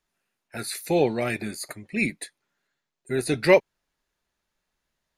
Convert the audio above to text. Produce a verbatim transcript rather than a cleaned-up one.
As four riders complete, there is a drop